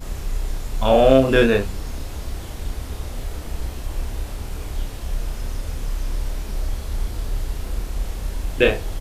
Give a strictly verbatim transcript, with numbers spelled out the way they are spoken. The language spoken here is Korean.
어, 네네. 네.